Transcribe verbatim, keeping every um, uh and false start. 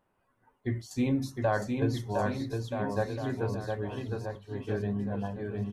It seems that this was exactly the situation during the nineteen